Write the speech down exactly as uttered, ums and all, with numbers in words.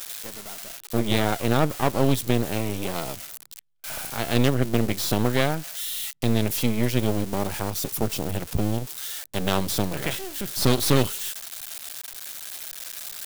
about that. Well, yeah, and I've I've always been a, uh, I, I never have been a big summer guy, and then a few years ago we bought a house that fortunately had a pool, and now I'm a summer guy. so so